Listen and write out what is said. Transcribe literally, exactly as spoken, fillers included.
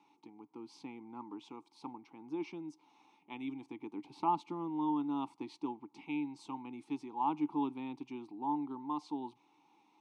with those same numbers. So if someone transitions, and even if they get their testosterone low enough, they still retain so many physiological advantages, longer muscles.